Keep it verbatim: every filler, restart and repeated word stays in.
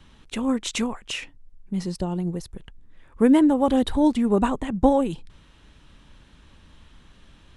"George, George," Missus Darling whispered, "remember what I told you about that boy."